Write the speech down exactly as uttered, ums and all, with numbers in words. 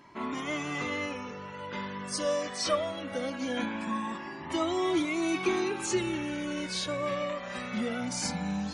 最終得一個都已經知錯，讓時